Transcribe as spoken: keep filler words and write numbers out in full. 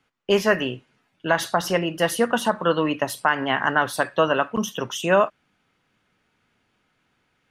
És a dir, l'especialització que s'ha produït a Espanya en el sector de la construcció...